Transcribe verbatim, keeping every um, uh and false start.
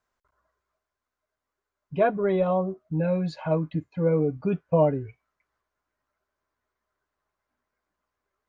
Gabrielle knows how to throw a good party.